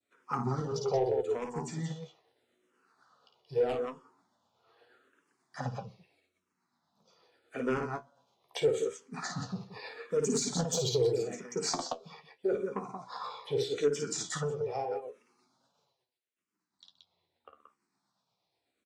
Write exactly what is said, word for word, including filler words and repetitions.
I believe it's called autophagy. Yeah. Um, and that just, that just touches everything. Just, you know, just gets it straightened out.